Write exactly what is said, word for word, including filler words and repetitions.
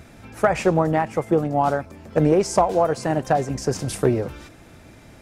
fresher, more natural feeling water, then the Ace saltwater sanitizing system's for you.